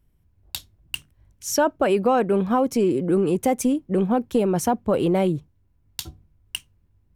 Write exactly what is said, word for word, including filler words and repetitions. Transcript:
Sappo e go'o ɗum hawti ɗum e tati ɗum hokke ma sappo e nayi.